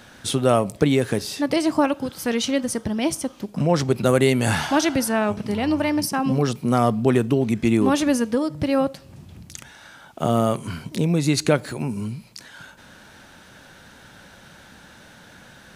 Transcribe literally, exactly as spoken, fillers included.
сюда приехать. На тези хора, които са решили да се преместят тук. Может быть, на время. Може би за определено време само. Может, на более долгий период. Може би за дълъг период. А, и мы здесь как